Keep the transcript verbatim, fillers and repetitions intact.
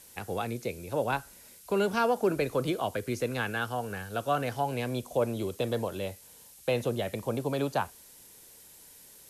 นะผมว่าอันนี้เจ๋งดีเขาบอกว่าคุณนึกภาพว่าคุณเป็นคนที่ออกไปพรีเซนต์งานหน้าห้องนะแล้วก็ในห้องนี้มีคนอยู่เต็มไปหมดเลยเป็นส่วนใหญ่เป็นคนที่คุณไม่รู้จัก